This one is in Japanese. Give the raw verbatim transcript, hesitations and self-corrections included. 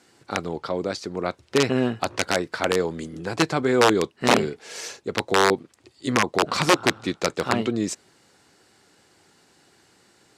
あの顔出してもらって、うん、あったかいカレーをみんなで食べようよっていう、うん、やっぱこう今こう家族って言ったって本当に、はい